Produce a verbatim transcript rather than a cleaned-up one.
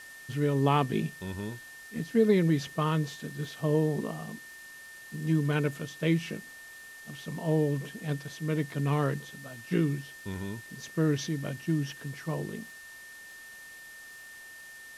Israel lobby. Mm-hmm. It's really in response to this whole uh, new manifestation of some old anti-Semitic canards about Jews, mm-hmm. conspiracy about Jews controlling